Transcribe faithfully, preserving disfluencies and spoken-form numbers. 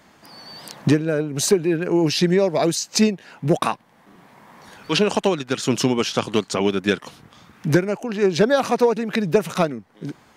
ديال المستشفى وشي مئة وأربعة وستين بقعه. وشنو الخطوه اللي درتوا نتوما باش تاخذوا التعويضه ديالكم؟ درنا كل جميع الخطوات اللي يمكن يدار في القانون.